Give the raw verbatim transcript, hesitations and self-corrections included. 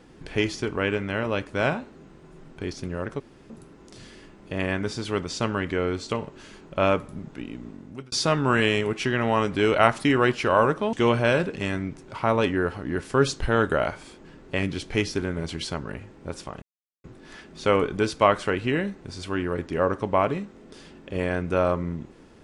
paste it right in there like that. Paste in your article. And this is where the summary goes. Don't uh, be, with the summary, what you're going to want to do after you write your article, go ahead and highlight your your first paragraph and just paste it in as your summary. That's fine. So this box right here, this is where you write the article body, and um,